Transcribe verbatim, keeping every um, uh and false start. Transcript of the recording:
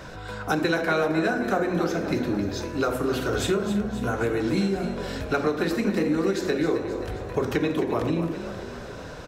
Ante la calamidad caben dos actitudes, la frustración, la rebeldía, la protesta interior o exterior. ¿Por qué me tocó a mí?